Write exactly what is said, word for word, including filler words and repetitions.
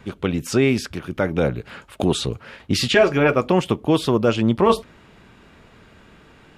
полицейских и так далее в Косово. И сейчас говорят о том, что Косово даже не просто